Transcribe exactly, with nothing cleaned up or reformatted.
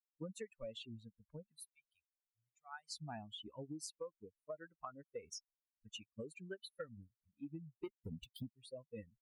Once or twice she was at the point of speaking, and the dry smile she always spoke with fluttered upon her face, but she closed her lips firmly and even bit them to keep herself in.